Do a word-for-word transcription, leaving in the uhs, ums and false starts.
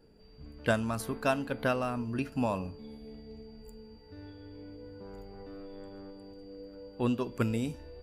dan masukkan ke dalam leaf mold. Untuk benih,